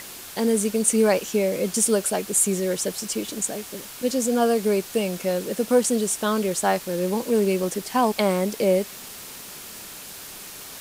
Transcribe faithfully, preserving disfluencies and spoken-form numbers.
And as you can see right here, it just looks like the Caesar substitution cipher, which is another great thing, because if a person just found your cipher, they won't really be able to tell, and it